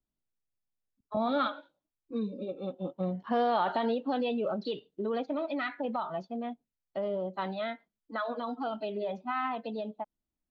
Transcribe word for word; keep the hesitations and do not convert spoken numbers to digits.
อ๋ออืมอืมอืมอืมอืมเพอเหรอตอนนี้เพอเรียนอยู่อังกฤษรู้แล้วใช่ไหมไอ้นัทเคยบอกแล้วใช่ไหมเออตอนเนี้ยน้องน้องเพอไปเรียนใช่ไปเรียน